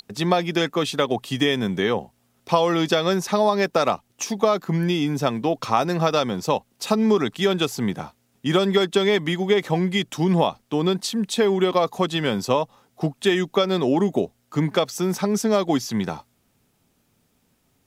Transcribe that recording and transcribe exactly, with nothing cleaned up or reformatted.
마지막이 될 것이라고 기대했는데요. 파월 의장은 상황에 따라 추가 금리 인상도 가능하다면서 찬물을 끼얹었습니다. 이런 결정에 미국의 경기 둔화 또는 침체 우려가 커지면서 국제 유가는 오르고 금값은 상승하고 있습니다.